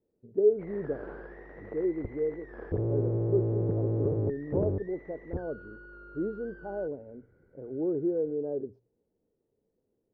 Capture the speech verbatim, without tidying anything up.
Dave Eubank. Dave is with us as a person of remarkable technology. He's in Thailand, and we're here in the United States.